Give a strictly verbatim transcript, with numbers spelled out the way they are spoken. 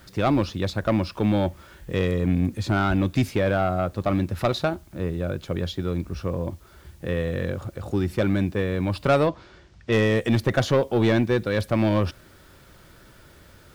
Investigamos y ya sacamos cómo eh, esa noticia era totalmente falsa, eh, ya de hecho había sido incluso eh, judicialmente mostrado. Eh, en este caso, obviamente, todavía estamos...